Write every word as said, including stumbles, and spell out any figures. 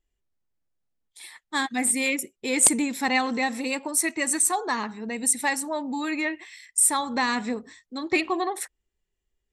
Ah, mas esse, esse de farelo de aveia com certeza é saudável. Daí você faz um hambúrguer saudável. Não tem como não